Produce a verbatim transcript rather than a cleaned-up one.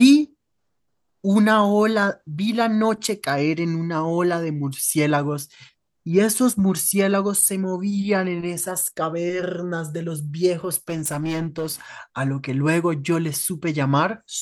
Vi una ola, vi la noche caer en una ola de murciélagos y esos murciélagos se movían en esas cavernas de los viejos pensamientos, a lo que luego yo les supe llamar